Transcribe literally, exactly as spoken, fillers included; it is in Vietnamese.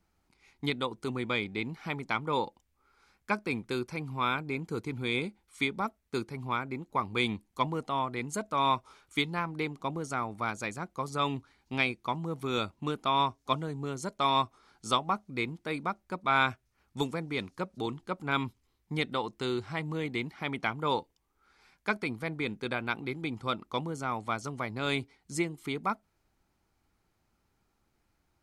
nhiệt độ từ mười bảy đến hai mươi tám độ. Các tỉnh từ Thanh Hóa đến Thừa Thiên Huế, phía Bắc từ Thanh Hóa đến Quảng Bình có mưa to đến rất to, phía Nam đêm có mưa rào và rải rác có dông, ngày có mưa vừa, mưa to, có nơi mưa rất to, gió Bắc đến Tây Bắc cấp ba, vùng ven biển cấp bốn, cấp năm, nhiệt độ từ hai mươi đến hai mươi tám độ. Các tỉnh ven biển từ Đà Nẵng đến Bình Thuận có mưa rào và dông vài nơi, riêng phía Bắc